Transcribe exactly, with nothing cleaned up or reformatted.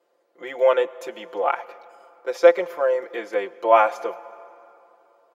We want it to be black. The second frame is a blast of